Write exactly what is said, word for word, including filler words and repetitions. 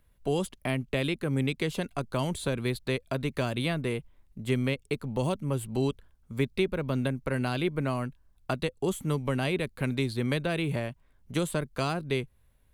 post and telecommunication account service ਦੇ ਅਧਿਕਾਰੀਆਂ ਦੇ ਜਿੰਮੇ ਇੱਕ ਬਹੁਤ ਮਜ਼ਬੂਤ ਵਿੱਤੀ ਪ੍ਰਬੰਧਨ ਪ੍ਰਣਾਲੀ ਬਣਾਉਣ ਅਤੇ ਉਸ ਨੂੰ ਬਣਾਈ ਰੱਖਣ ਦੀ ਜ਼ਿੰਮੇਦਾਰੀ ਹੈ, ਜੋ ਸਰਕਾਰ ਦੇ